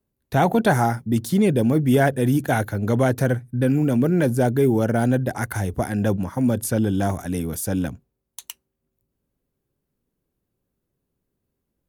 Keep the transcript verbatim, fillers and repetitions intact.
Takutaha biki ne da mabiya ɗariƙa kan gabatar don nuna murnar zagayowar ranar da aka haifi Annabi Muhammad sallallahu alaihi wasallam.